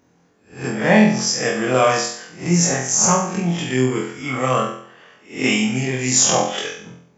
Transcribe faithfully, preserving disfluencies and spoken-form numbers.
When Hussein realized this had something to do with Iran, he immediately stopped it.